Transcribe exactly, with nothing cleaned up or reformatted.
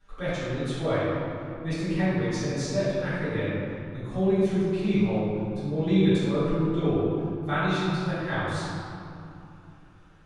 bettering its way. Mister Kenwick then stepped back again, and calling through the keyhole to Morlena to open the door, vanished into the house.